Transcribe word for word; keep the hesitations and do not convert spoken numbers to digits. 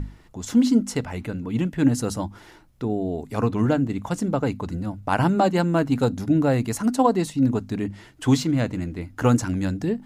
숨쉰 채 발견 뭐 이런 표현을 써서 또 여러 논란들이 커진 바가 있거든요. 말 한마디 한마디가 누군가에게 상처가 될 수 있는 것들을 조심해야 되는데 그런 장면들